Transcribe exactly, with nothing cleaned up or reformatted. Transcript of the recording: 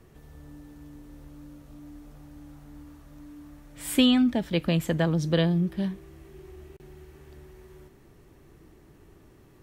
Sinta a frequência da luz branca.